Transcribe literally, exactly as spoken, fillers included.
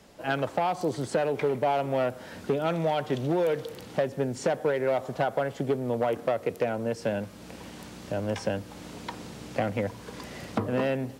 And the fossils have settled to the bottom where the unwanted wood has been separated off the top. Why don't you give them the white bucket down this end, down this end, down here. And then